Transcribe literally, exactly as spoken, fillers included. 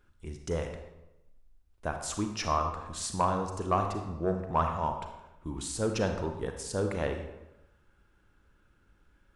is dead. That sweet child whose smiles delighted and warmed my heart, who was so gentle yet so gay.